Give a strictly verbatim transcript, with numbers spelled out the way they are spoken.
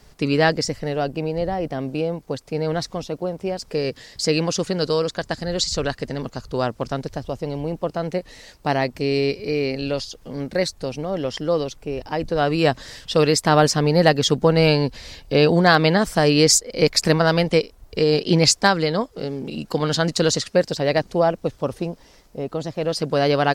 actividad que se generó aquí minera y también pues tiene unas consecuencias que seguimos sufriendo todos los cartageneros y sobre las que tenemos que actuar. Por tanto, esta actuación es muy importante para que eh, los restos, ¿no?, los lodos que hay todavía sobre esta balsa minera, que suponen eh, una amenaza y es extremadamente eh, inestable, ¿no? Eh, y como nos han dicho los expertos, había que actuar, pues por fin, eh, consejero, se pueda llevar a